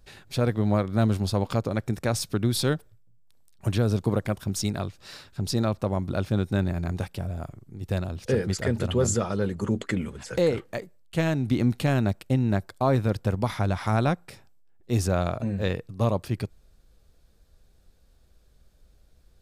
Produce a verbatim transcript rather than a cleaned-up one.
مشارك ببرنامج مسابقات وأنا كنت كاست برودوسر، والجائزة الكبرى كانت خمسين ألف. خمسين ألف طبعا بالألفين واثنين يعني عم تحكي على مئتين ألف. إيه بس كانت تتوزع على الجروب كله بتذكر. إيه كان بإمكانك إنك ايذر تربحها لحالك إذا إيه ضرب فيك